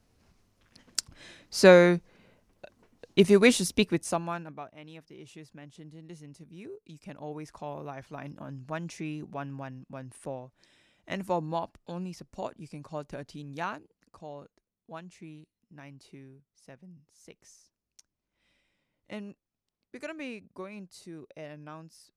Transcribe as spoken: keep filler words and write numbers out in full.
So, if you wish to speak with someone about any of the issues mentioned in this interview, you can always call Lifeline on one three one one one four. And for mob-only support, you can call thirteen Yarn, call one three nine two seven six. And we're going to be going to an announce